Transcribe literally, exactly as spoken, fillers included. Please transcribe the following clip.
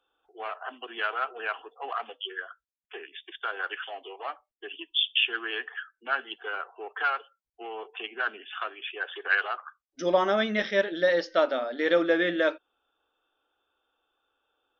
وأم بريارة ويأخذ أو عملية كاستفتاء ريفراندوما بهيج شويك ناديك هوكار وتقدامي إسخاري سياسي العراق جولانوي نخير لا استادا لرولوي